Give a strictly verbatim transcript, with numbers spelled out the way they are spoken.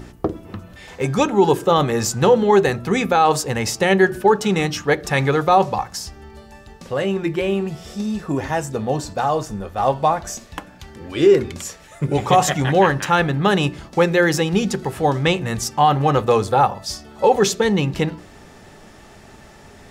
A good rule of thumb is no more than three valves in a standard fourteen inch rectangular valve box. Playing the game, he who has the most valves in the valve box wins. Will cost you more in time and money when there is a need to perform maintenance on one of those valves. Overspending can